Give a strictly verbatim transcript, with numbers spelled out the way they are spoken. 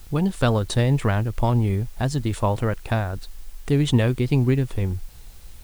When a fellow turns round upon you as a defaulter at cards, there is no getting rid of him.